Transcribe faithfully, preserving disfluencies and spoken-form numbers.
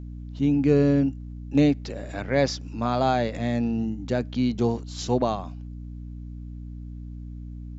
Hingenate, Ras Malai, and Yakisoba.